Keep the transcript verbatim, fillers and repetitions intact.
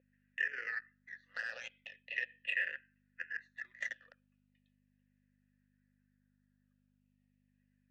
There is managed to chit-chat with his two children.